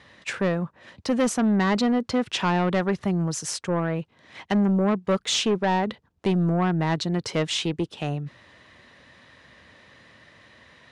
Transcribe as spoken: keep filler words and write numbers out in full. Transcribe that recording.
True, to this imaginative child everything was a story, and the more books she read, the more imaginative she became.